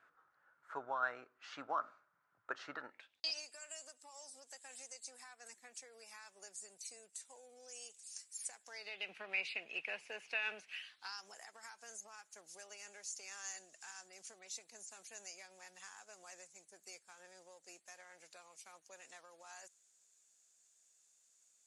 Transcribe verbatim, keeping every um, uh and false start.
for why she won, but she didn't. You go to the polls with the country that you have, and the country we have lives in two totally separated information ecosystems. Um, whatever happens, we'll have to really understand um, the information consumption that young men have and why they think that the economy will be better under Donald Trump when it never was.